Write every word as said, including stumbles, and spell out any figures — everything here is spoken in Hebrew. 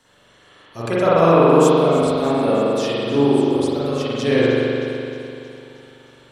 הקטע הבא הוא לא סתם סטנדרט של בלוז או סטנדרט של ג'אז.